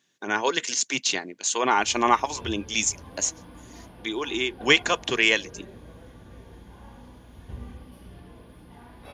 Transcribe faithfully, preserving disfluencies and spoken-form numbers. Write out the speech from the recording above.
انا هقول لك السبيتش يعني، بس هو انا عشان انا حافظ بالانجليزي للاسف. بيقول ايه؟ wake up to reality.